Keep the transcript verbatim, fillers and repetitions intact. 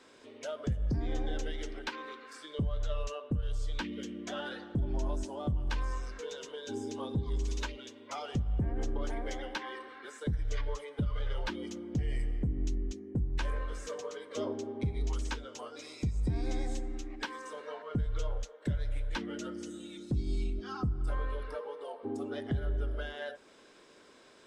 Yeah, man, me and that Megan Bikini. See no, I got all that bread, she need got it. I'm also out of pieces. It's been a minute since my niggas didn't really howdy. Boy, he make him big. The second thing, boy, he done made it with me. Yeah. And if somewhere to go, anyone sitting on these, these. Niggas don't know where to go. Gotta keep giving up. Time to go double though. Till they add up the math.